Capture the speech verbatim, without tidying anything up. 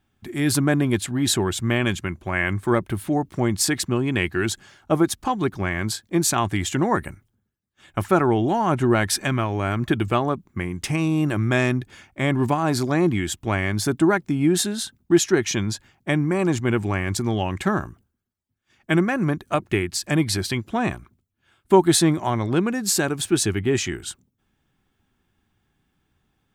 is amending its resource management plan for up to four point six million acres of its public lands in southeastern Oregon. A federal law directs M L M to develop, maintain, amend, and revise land use plans that direct the uses, restrictions, and management of lands in the long term. An amendment updates an existing plan, focusing on a limited set of specific issues.